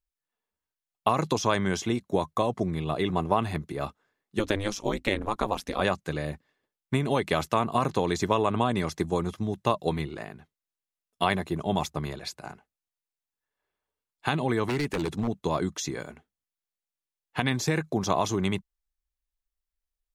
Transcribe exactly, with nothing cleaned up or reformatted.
Arto sai myös liikkua kaupungilla ilman vanhempia, joten jos oikein vakavasti ajattelee, niin oikeastaan Arto olisi vallan mainiosti voinut muuttaa omilleen. Ainakin omasta mielestään. Hän oli jo viritellyt muuttoa yksiöön. Hänen serkkunsa asui nimittäin